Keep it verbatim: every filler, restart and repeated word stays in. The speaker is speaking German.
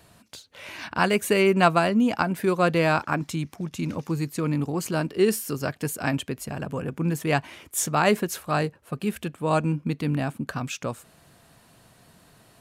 Alexei Nawalny, Anführer der Anti-Putin-Opposition in Russland, ist, so sagt es ein Speziallabor der Bundeswehr, zweifelsfrei vergiftet worden mit dem Nervenkampfstoff